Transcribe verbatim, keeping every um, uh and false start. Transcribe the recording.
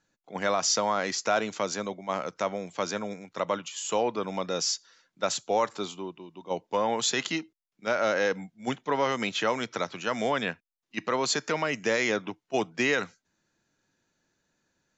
com relação a estarem fazendo alguma, estavam fazendo um, um trabalho de solda numa das, das portas do, do, do galpão. Eu sei que, né, é, muito provavelmente é o nitrato de amônia, e para você ter uma ideia do poder